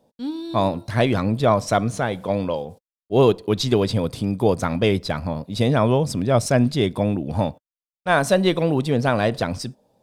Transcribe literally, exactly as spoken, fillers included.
嗯，哦，台语好像叫三赛公路。我有我记得我以前有听过长辈讲，以前想说什么叫三界公路，那三界公路基本上来讲是